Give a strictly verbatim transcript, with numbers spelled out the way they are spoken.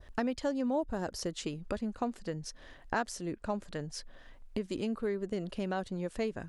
"I may tell you more, perhaps," said she, "but in confidence, absolute confidence, if the inquiry within came out in your favour.